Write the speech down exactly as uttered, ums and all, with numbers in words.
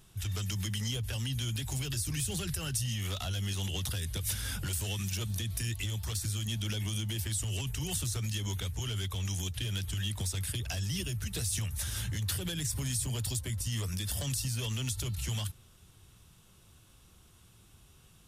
Ce bain de Bobigny a permis de découvrir des solutions alternatives à la maison de retraite. Le forum job d'été et emploi saisonnier de l'Aglo de B fait son retour ce samedi à Bocapole avec en nouveauté un atelier consacré à l'e-réputation. Une très belle exposition rétrospective des trente-six heures non-stop qui ont marqué